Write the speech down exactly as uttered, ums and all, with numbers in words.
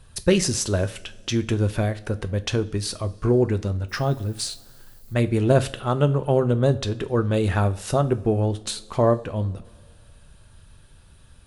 Spaces left, due to the fact that the metopes are broader than the triglyphs, may be left unornamented or may have thunderbolts carved on them.